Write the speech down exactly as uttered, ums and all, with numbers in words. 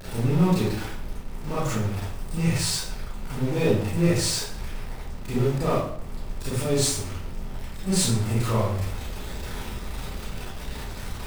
Tommy nodded, muttering, yes, and again, yes. He looked up to face them. Listen, he cried.